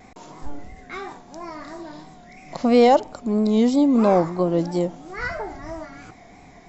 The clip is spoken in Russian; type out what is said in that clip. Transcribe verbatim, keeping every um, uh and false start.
кверк в нижнем новгороде